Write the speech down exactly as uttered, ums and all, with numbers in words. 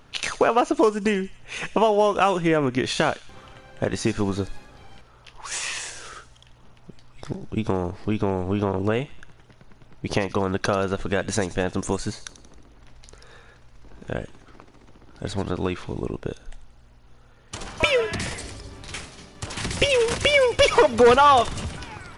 What am I supposed to do? If I walk out here, I'm gonna get shot. I had to see if it was a. We gon' we gon' we gon' lay. We can't go in the cars. I forgot this ain't Phantom Forces. All right. I just wanted to lay for a little bit. Pew! Pew! Pew! Pew! I'm going off.